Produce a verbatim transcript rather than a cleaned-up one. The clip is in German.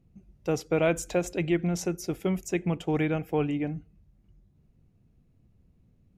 dass bereits Testergebnisse zu fünfzig Motorrädern vorliegen.